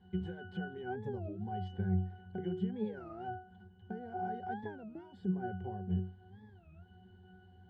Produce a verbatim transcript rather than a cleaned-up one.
He turned me on to the whole mice thing. I go, Jimmy, uh, I, I, I found a mouse in my apartment.